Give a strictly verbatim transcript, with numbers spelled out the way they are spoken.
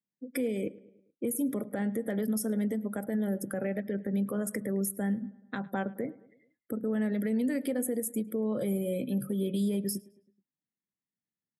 Creo que es importante tal vez no solamente enfocarte en lo de tu carrera, pero también cosas que te gustan aparte, porque bueno, el emprendimiento que quiero hacer es tipo eh, en joyería y